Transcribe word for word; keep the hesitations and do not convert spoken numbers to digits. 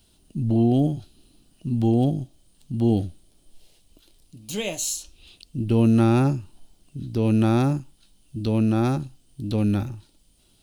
Bu, bu, bu. Dress. Dona, dona, dona, dona.